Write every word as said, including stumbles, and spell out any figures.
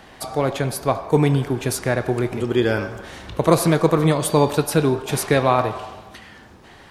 Společenstva kominíků České republiky. Dobrý den. Poprosím jako prvního o slovo předsedu české vlády.